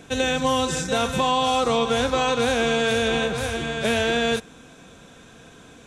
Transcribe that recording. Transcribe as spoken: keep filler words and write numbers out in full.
دل مصطفی رو ببره